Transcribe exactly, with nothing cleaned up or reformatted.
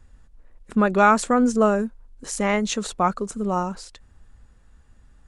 If my glass runs low, the sand shall sparkle to the last.